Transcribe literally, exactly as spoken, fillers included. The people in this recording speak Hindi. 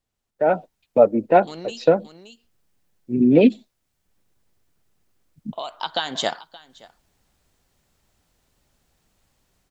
बबीता। बबीता। मुन्नी। अच्छा। मुन्नी मुन्नी। और आकांक्षा।